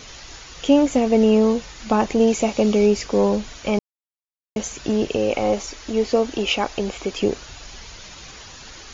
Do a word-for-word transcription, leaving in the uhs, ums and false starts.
Kings Avenue, Bartley Secondary School, and S E A S Yusof Ishak Institute.